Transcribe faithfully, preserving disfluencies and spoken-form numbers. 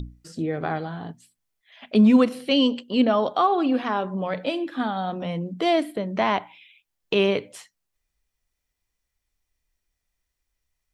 year of our lives. And you would think, you know, oh, you have more income and this and that. It